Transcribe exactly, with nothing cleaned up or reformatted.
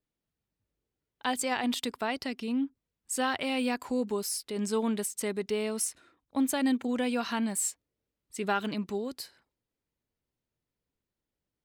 Als er ein Stück weiter ging, sah er Jakobus, den Sohn des Zebedäus, und seinen Bruder Johannes. Sie waren im Boot